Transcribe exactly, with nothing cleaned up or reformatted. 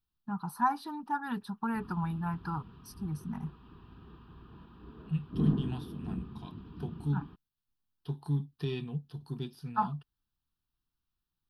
なんか最初に食べるチョコレートも意外と好きですね。本当に言いますと、なんか、特、はい。特定の特別な、あ、